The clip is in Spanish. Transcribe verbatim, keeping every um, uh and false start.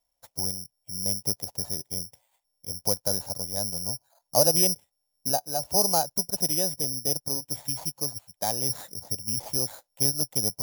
tú en, en mente o que estés en, en puerta desarrollando, ¿no? Ahora bien, la, la forma, ¿tú preferirías vender productos físicos, digitales, servicios? ¿Qué es lo que de